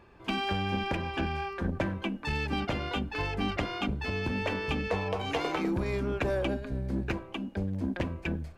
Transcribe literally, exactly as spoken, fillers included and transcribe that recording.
Bewildered